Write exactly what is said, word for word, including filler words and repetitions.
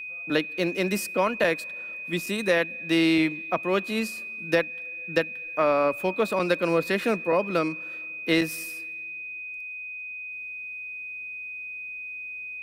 like in, in this context, we see that the approaches that, that uh, focus on the conversational problem is